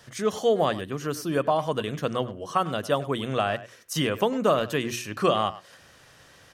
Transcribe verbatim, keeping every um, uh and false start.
之后啊，也就是四月八号的凌晨呢，武汉呢将会迎来解封的这一时刻啊。